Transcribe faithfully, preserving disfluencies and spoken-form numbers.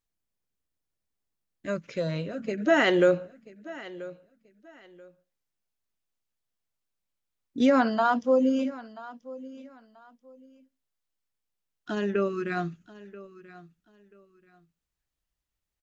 Ok, ok, bello. Io a Napoli, allora,